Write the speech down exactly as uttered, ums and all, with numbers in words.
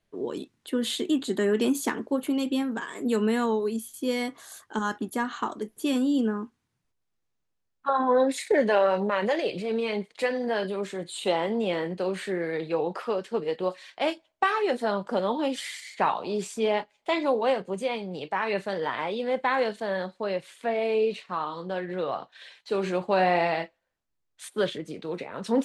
我就是一直都有点想过去那边玩，有没有一些呃比较好的建议呢？嗯，是的，马德里这面真的就是全年都是游客特别多。哎，八月份可能会少一些，但是我也不建议你八月份来，因为八月份会非常的热，就是会四十几度这样。从